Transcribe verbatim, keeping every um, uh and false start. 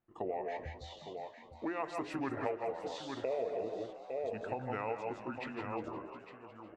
Colossians, we ask that you would help us all as we come now to the preaching of your word.